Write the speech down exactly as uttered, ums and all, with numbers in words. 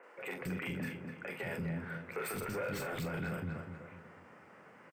Get the beat again. Listen to what it sounds like.